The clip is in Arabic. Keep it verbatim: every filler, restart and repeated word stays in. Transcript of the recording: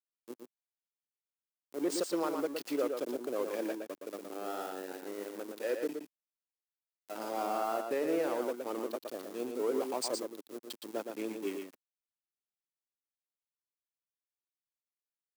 ولسه في معلومات كتير اكتر ممكن اقولها لك لما يعني لما نتقابل آه تاني هقول لك معلومات اكتر عن الهند وايه اللي حصل لما كلها في الهند.